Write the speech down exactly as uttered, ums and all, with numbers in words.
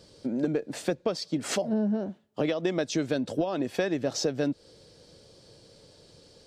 ne faites pas ce qu'ils font. Mm-hmm. Regardez Matthieu vingt-trois, en effet, les versets vingt.